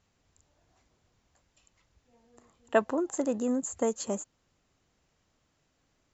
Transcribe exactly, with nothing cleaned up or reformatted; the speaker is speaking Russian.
рапунцель одиннадцатая часть